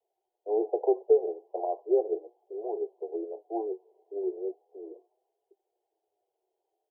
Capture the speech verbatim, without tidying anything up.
Мы высоко ценим самоотверженность и мужество военнослужащих и вместе.